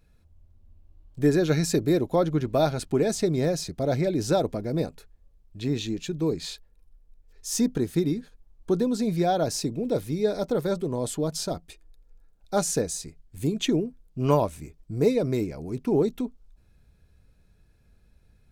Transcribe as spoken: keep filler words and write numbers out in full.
Deseja receber o código de barras por S M S para realizar o pagamento? Digite dois. Se preferir, podemos enviar a segunda via através do nosso WhatsApp. Acesse vinte e um, nove, seis seis oito oito